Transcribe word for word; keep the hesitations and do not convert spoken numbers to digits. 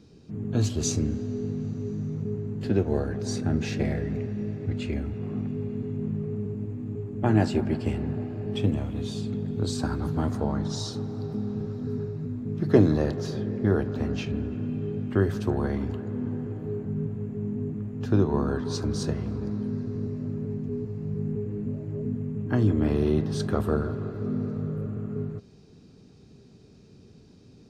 Just listen to the words I'm sharing with you. And as you begin to notice the sound of my voice, you can let your attention drift away to the words I'm saying. And you may discover